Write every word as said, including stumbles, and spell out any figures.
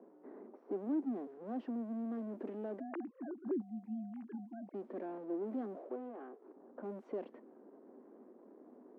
Сегодня вашему вниманию предлагаю композитора Лу Лянхуэя концерт